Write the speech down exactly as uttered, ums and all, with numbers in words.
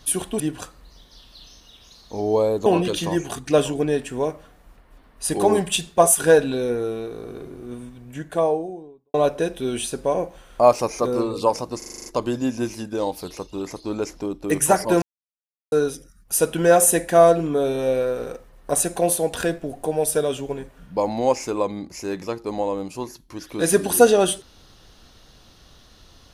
surtout libre. Ouais, dans Ton quel sens? équilibre de la journée, tu vois. C'est comme une Oh. petite passerelle euh, du chaos dans la tête, euh, je sais pas. Ah, ça, ça te, Euh, genre, ça te stabilise les idées en fait, ça te, ça te laisse te, te Exactement. concentrer. euh, Ça te met assez calme, euh, assez concentré pour commencer la journée. Bah moi c'est la, m- c'est exactement la même chose puisque Et c'est pour ça que c'est... j'ai raj-